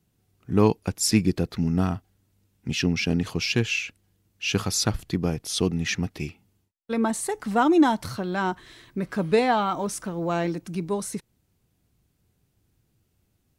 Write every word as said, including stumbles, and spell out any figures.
לא אציג את התמונה, משום שאני חושש שחשפתי בה את סוד נשמתי. למעשה כבר מן ההתחלה מקבע אוסקר ויילד את גיבור ספר